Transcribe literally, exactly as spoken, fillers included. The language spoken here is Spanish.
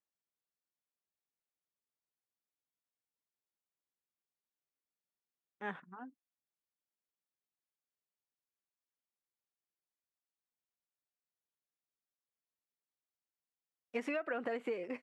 Ajá. Eso iba a preguntar si